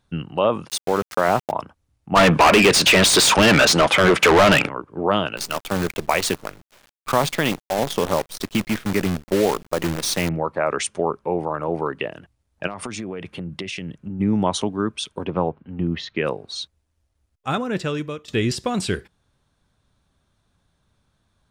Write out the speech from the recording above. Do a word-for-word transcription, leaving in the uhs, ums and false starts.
love the sport of triathlon. My body gets a chance to swim as an alternative to running, or run as an alternative to bicycling. Cross-training also helps to keep you from getting bored by doing the same workout or sport over and over again. It offers you a way to condition new muscle groups or develop new skills. I want to tell you about today's sponsor.